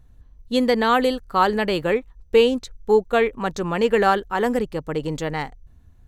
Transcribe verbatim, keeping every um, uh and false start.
இந்த நாளில் கால்நடைகள் பெயிண்ட், பூக்கள் மற்றும் மணிகளால் அலங்கரிக்கப்படுகின்றன.